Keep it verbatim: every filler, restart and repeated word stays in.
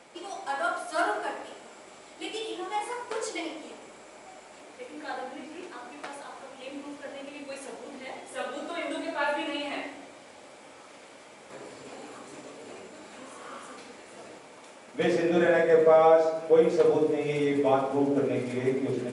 कि वो अडॉप्ट जरूर करती, लेकिन इन्होंने ऐसा कुछ नहीं किया। लेकिन कादम्बरी जी, आपके पास आपका क्लेम प्रूव करने के लिए कोई सबूत है? सबूत तो इंदु के पास भी नहीं है। वे सिंदूर राणा के पास कोई सबूत नहीं है ये बात प्रूव करने के लिए कि उसने